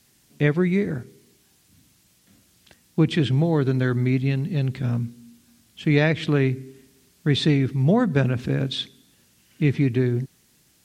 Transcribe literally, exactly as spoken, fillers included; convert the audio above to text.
every year, which is more than their median income. So you actually receive more benefits if you do.